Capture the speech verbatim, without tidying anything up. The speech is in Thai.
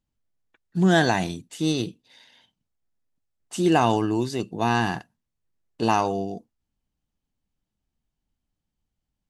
เมื่อไหร่ที่ที่เรารู้สึกว่าเรา